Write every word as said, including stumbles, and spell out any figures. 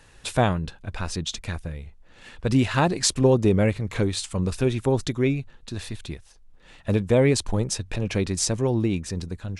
found a passage to Cathay, but he had explored the American coast from the thirty-fourth degree to the fiftieth, and at various points had penetrated several leagues into the country.